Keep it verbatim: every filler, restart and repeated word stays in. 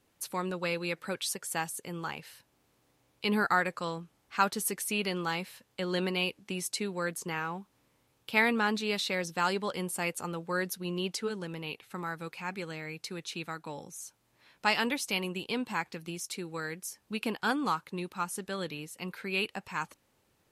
form the way we approach success in life. In her article, How to Succeed in Life, Eliminate These Two Words Now, Karen Mangia shares valuable insights on the words we need to eliminate from our vocabulary to achieve our goals. By understanding the impact of these two words, we can unlock new possibilities and create a path